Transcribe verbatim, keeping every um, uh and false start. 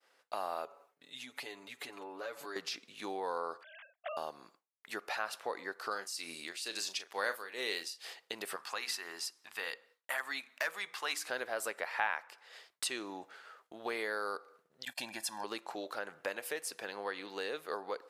uh, you can you can leverage your um, your passport, your currency, your citizenship, wherever it is, in different places. That every every place kind of has like a hack to where you can get some really cool kind of benefits depending on where you live or what